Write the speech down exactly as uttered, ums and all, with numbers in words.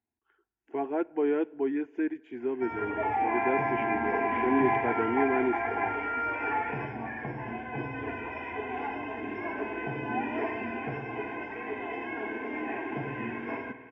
فقط باید با یه سری چیزا بجنگم تا به دستشون بیارم، چون یک قدمی من نیستم.